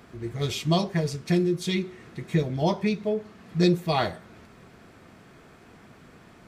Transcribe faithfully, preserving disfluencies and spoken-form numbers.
because smoke has a tendency to kill more people than fire.